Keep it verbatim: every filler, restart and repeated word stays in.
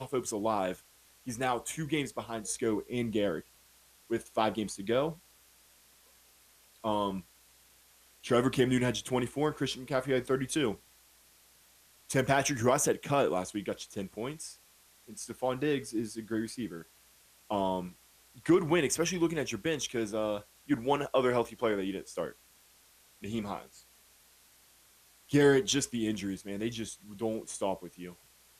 Phillips alive. He's now two games behind Sco and Garrick with five games to go. Um, Trevor Cam Newton had you twenty-four, and Christian McCaffrey had thirty-two. Tim Patrick, who I said cut last week, got you ten points. And Stephon Diggs is a great receiver. Um, good win, especially looking at your bench, because uh, you had one other healthy player that you didn't start. Nyheim Hines. Garrett, just the injuries, man. They just don't stop with you.